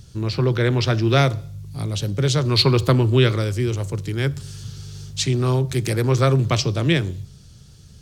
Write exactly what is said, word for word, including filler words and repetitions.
No solo queremos ayudar a las empresas, no solo estamos muy agradecidos a Fortinet, sino que queremos dar un paso también.